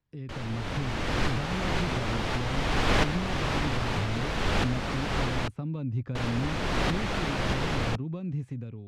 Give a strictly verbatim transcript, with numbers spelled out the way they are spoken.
ಏತನ್ಮಧ್ಯೆ ರಾಮಾಜಿ ಮತ್ತು ಅವರ ಸಂಬಂಧಿಕರನ್ನು ಬಂಧಿಸಿದರು.